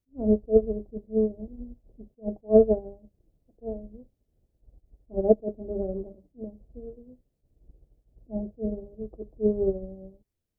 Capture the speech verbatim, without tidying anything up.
avec toi, je te dis, je t'encourage à, à, voilà, tu vas tomber là-dedans. Donc, euh, le côté, euh,